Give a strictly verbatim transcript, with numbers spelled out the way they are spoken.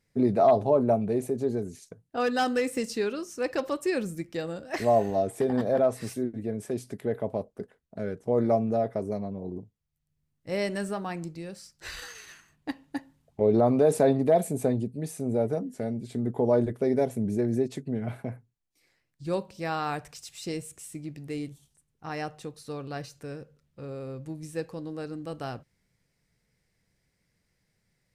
Öyleydi, al Hollanda'yı seçeceğiz işte. Hollanda'yı seçiyoruz ve kapatıyoruz dükkanı. Vallahi senin Erasmus ülkeni seçtik ve kapattık. Evet, Hollanda kazanan oldu. E ne zaman gidiyoruz? Hollanda'ya sen gidersin, sen gitmişsin zaten. Sen şimdi kolaylıkla gidersin. Bize vize çıkmıyor. Yok ya, artık hiçbir şey eskisi gibi değil. Hayat çok zorlaştı. Ee, bu vize konularında da